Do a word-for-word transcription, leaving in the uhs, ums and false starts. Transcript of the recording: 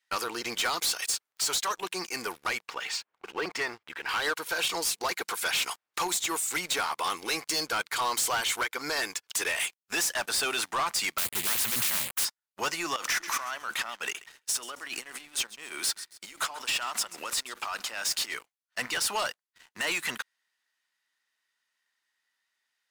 other leading job sites. So start looking in the right place. With LinkedIn, you can hire professionals like a professional. Post your free job on linkedin.com slash recommend today. This episode is brought to you by Progressive Insurance. Whether you love true crime or comedy, celebrity interviews or news, you call the shots on what's in your podcast queue. And guess what? Now you can